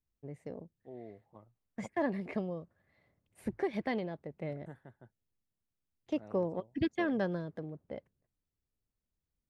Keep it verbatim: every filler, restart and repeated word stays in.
んですよ。おー、はい。そしたらなんかもう、すっごい下手になってて、結構忘なるほど。れちゃうんだなと思って。